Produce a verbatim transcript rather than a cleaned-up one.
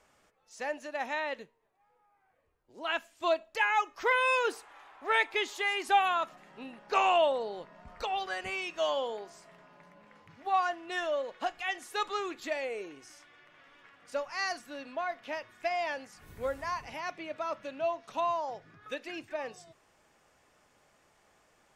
Sends it ahead. Left foot down, Cruz! Ricochets off. Goal! Golden Eagles! one nil against the Blue Jays. So as the Marquette fans were not happy about the no call, the defense